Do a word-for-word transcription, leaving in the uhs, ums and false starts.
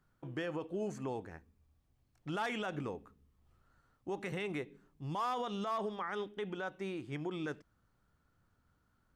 بے وقوف لوگ ہیں، لائی لگ لوگ، وہ کہیں گے ما واللہم عن قبلتہم التی